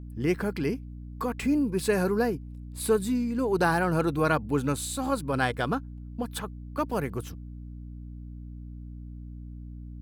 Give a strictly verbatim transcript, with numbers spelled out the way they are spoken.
लेखकले कठिन विषयहरूलाई सजिलो उदाहरणहरूद्वारा बुझ्न सहज बनाएकामा म छक्क परेको छु।